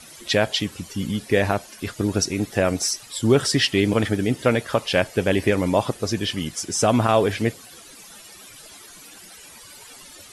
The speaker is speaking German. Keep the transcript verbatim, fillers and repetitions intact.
ChatGPT eingegeben habe, ich brauche ein internes Suchsystem, wo ich mit dem Intranet kann chatten, welche Firmen machen das in der Schweiz. Somehow ist mit